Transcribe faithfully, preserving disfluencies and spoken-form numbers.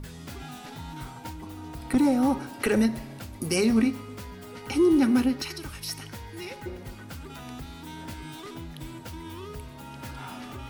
그래요. 그러면 내일 우리 햇님 양말을 찾으러 갑시다. 네?